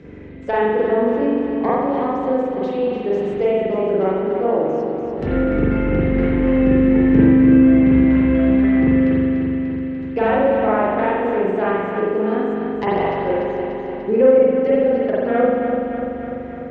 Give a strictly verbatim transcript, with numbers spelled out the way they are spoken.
Science development also helps us achieve the Sustainable Development Goals. Guided by practicing science diplomats and experts, we look at different approaches